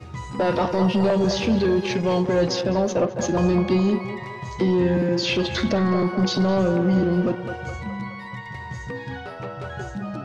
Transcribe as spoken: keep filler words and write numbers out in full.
Bah, partant du nord au sud, tu vois un peu la différence alors que c'est dans le même pays. Et euh, sur tout un continent, euh, oui, on voit